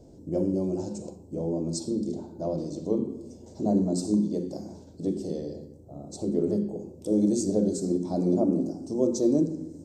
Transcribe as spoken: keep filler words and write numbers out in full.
명령을 하죠. 여호와만 섬기라. 나와 내 집은 하나님만 섬기겠다. 이렇게 어, 설교를 했고 또 여기서 이스라엘 백성들이 반응을 합니다. 두 번째는